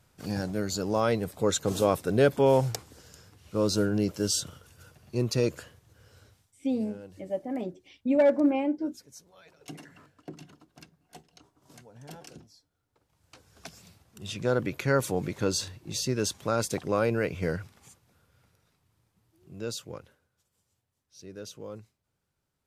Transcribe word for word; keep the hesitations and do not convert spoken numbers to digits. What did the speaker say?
And there's a line, of course, comes off the nipple, goes underneath this intake. Sim, and exatamente. E o argumento... Let's get some light on here. And what happens is you got to be careful because you see this plastic line right here. This one. See this one?